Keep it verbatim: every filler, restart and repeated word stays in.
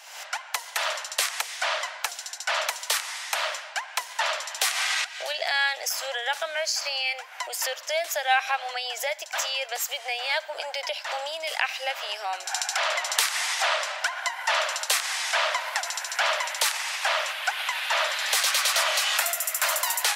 والآن الصورة رقم عشرين، والصورتين صراحة مميزات كتير، بس بدنا إياكم انتوا تحكوا مين الأحلى فيهم.